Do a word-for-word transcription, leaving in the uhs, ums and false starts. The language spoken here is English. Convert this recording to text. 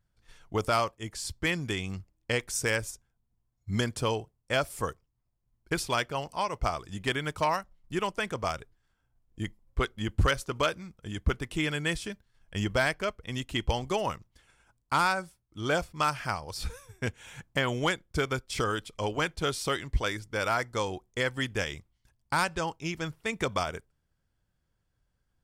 without expending excess mental effort. It's like on autopilot. You get in the car, you don't think about it. You put, you press the button, or you put the key in ignition, and you back up, and you keep on going. I've left my house and went to the church or went to a certain place that I go every day. I don't even think about it.